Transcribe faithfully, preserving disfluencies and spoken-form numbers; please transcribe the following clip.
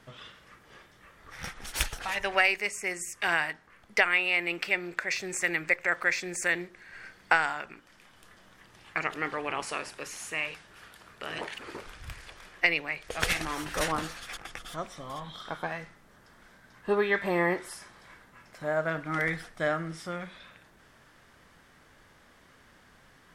By the way, this is uh, Diane and Kim Christensen and Victor Christensen. Um, I don't remember what else I was supposed to say, but anyway. Okay, Mom, go on. That's all. Okay. Who were your parents? Ted and Ruth Denzer.